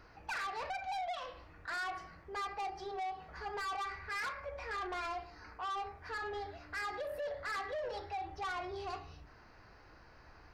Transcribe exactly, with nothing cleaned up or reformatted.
तारे बदलेंगे। आज माताजी ने हमारा हाथ थामा है और हमें आगे से आगे लेकर जा रही है।